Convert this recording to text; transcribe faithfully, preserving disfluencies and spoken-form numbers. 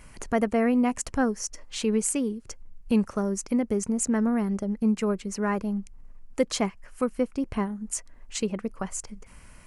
by the very next post she received, enclosed in a business memorandum in George's writing, the check for fifty pounds she had requested.